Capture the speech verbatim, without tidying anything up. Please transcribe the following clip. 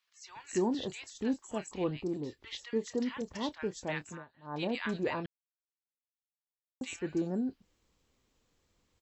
Aktion ist stets das Grunddelikt. Bestimmte Tatbestandsmerkmale, die die Anwendung bedingen,